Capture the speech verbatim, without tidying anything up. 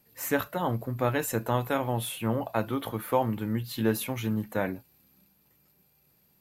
Certains ont comparé cette intervention à d'autres formes de mutilation génitale.